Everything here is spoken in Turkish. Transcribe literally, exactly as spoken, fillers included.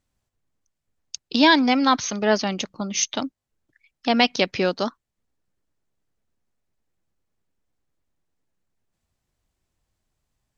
İyi annem ne yapsın biraz önce konuştum. Yemek yapıyordu.